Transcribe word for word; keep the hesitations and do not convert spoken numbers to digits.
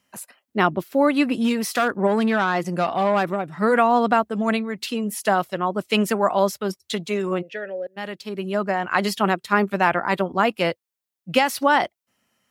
Now, before you you start rolling your eyes and go, oh, I've, I've heard all about the morning routine stuff and all the things that we're all supposed to do and journal and meditate and yoga, and I just don't have time for that or I don't like it. Guess what?